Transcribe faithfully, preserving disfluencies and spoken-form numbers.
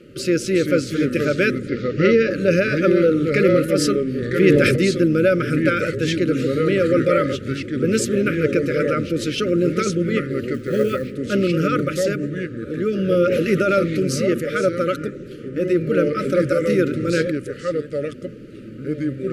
السياسية فازت في الانتخابات هي لها الكلمة الفصل في تحديد الملامح نتاع التشكيلة الحكومية والبرامج. بالنسبة لنا نحن كاتحاد العام التونسي الشغل اللي نطالبوا به هو أن النهار بحساب اليوم الإدارات التونسية في حالة ترقب، هذه كلها معطلة تعطير مناكب في حالة ترقب.